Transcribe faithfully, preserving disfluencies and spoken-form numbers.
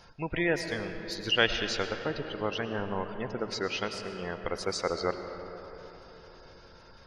Мы приветствуем содержащиеся в докладе предложения новых методов совершенствования процесса развертки.